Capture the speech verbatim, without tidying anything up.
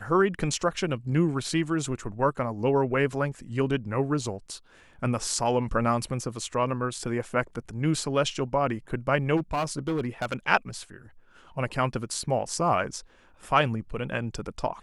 Hurried construction of new receivers which would work on a lower wavelength yielded no results, and the solemn pronouncements of astronomers to the effect that the new celestial body could by no possibility have an atmosphere, on account of its small size, finally put an end to the talk.